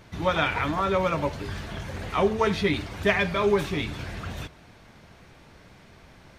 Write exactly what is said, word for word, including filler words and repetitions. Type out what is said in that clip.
ولا عماله ولا بطيء. اول شيء تعب، اول شيء